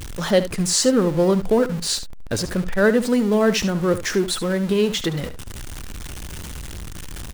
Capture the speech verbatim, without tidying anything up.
had considerable importance, as a comparatively large number of troops were engaged in it.